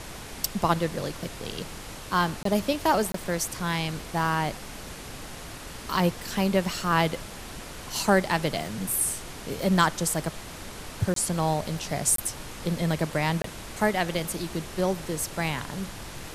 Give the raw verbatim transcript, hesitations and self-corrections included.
bonded really quickly. Um, but I think that was the first time that I kind of had hard evidence, and not just like a personal interest in, in like a brand, but hard evidence that you could build this brand